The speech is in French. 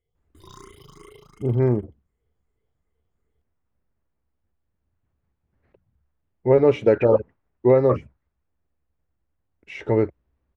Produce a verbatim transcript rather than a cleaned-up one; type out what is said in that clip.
Mhm. Ouais, non, je suis d'accord. Ouais, non, je, je suis complètement.